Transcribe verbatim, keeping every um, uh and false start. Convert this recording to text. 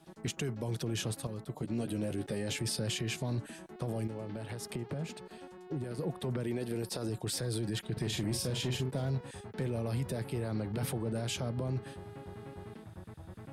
és több banktól is azt hallottuk, hogy nagyon erőteljes visszaesés van tavaly novemberhez képest. Ugye az októberi negyvenöt százalékos szerződéskötési visszaesés után például a hitelkérelmek befogadásában